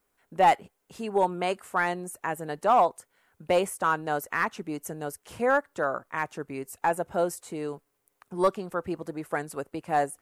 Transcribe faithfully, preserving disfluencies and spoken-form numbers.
that he will make friends as an adult based on those attributes and those character attributes, as opposed to looking for people to be friends with because